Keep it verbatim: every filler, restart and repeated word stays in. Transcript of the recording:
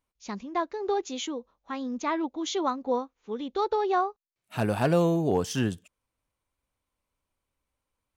想听到更多集数，欢迎加入故事王国，福利多多哟。Hello Hello， 我是